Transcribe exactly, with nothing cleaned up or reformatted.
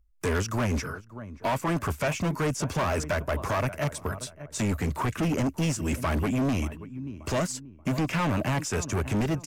There's Grainger, offering professional-grade supplies backed by product experts, so you can quickly and easily find what you need. Plus, you can count on access to a committed